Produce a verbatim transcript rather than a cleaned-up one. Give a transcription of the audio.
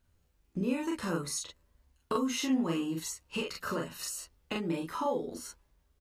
Near the coast, ocean waves hit cliffs and make holes.